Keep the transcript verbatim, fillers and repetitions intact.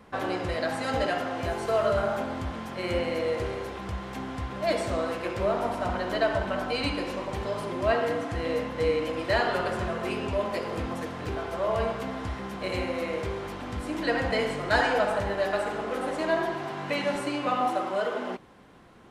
Una integración de la comunidad sorda, eh, eso, de que podamos aprender a compartir y que somos todos iguales, de, de eliminar lo que es el audismo que estuvimos explicando hoy. Eh, simplemente eso, nadie va a salir de acá siendo profesional, pero sí vamos a poder comunicar.